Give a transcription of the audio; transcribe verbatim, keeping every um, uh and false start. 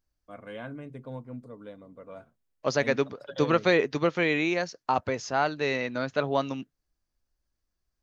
Pues realmente como que un problema, en verdad. O sea que tú, tú, Entonces, prefer- tú preferirías, a pesar de no estar jugando